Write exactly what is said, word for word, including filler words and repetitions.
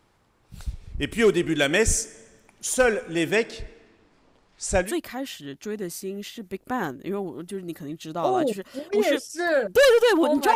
Et puis au début de la messe, seul l'évêque salue。最开始追的星是 Big Bang， 因为我就是你肯定知道了，哦、就是我是对对对，我你知道。